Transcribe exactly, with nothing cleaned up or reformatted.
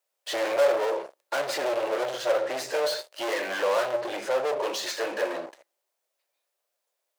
Sin embargo, han sido numerosos artistas quien lo han utilizado consistentemente.